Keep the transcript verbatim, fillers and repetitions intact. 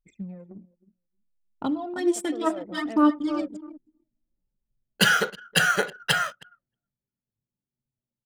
düşünüyorum. Ama onlar, Ama işte, katılıyorum. gerçekten Evet, doğru.